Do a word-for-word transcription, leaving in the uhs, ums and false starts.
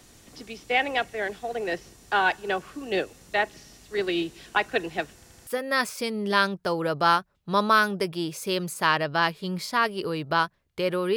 to be standing up there and holding this, uh, you know, who knew? That's really, I couldn't have. Fꯖꯅ ꯁꯤꯟ ꯂꯥꯡ ꯇꯧꯔꯕ ꯃꯃꯥꯡꯗꯒꯤ ꯁꯦꯝ ꯁꯥꯔꯕ ꯍꯤꯡꯁꯥꯒꯤ ꯑꯣꯏꯕ ꯇꯦꯔꯣꯔꯤꯁꯠ